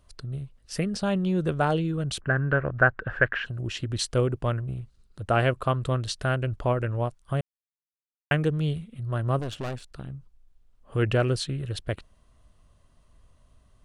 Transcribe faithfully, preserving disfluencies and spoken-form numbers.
to me, since I knew the value and splendor of that affection which he bestowed upon me, that I have come to understand and pardon what I angered me in my mother's lifetime, her jealousy, respect.